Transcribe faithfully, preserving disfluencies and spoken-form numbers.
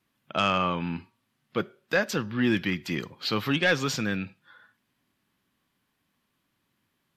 Um, but that's a really big deal. So for you guys listening,